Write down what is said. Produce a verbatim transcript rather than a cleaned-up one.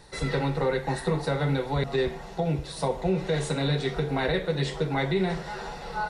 Suntem într-o reconstrucție, avem nevoie de punct sau puncte, să ne lege cât mai repede și cât mai bine.